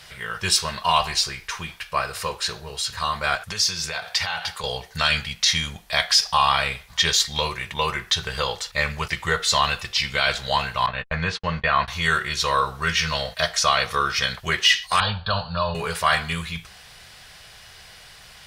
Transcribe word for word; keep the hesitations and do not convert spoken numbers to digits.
here. This one obviously tweaked by the folks at Wilson Combat. This is that tactical ninety-two X I just loaded, loaded to the hilt and with the grips on it that you guys wanted on it. And this one down here is our original X I version, which I don't know if I knew he